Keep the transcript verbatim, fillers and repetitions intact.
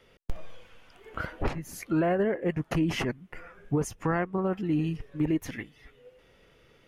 His later education was primarily military.